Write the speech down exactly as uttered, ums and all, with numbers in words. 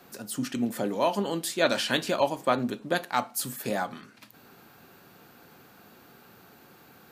an Zustimmung verloren und ja, das scheint hier auch auf Baden-Württemberg abzufärben.